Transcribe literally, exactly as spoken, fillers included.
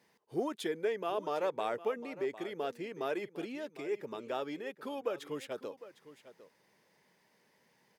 હું ચેન્નઈમાં મારા બાળપણની બેકરીમાંથી મારી પ્રિય કેક મંગાવીને ખૂબ જ ખુશ હતો.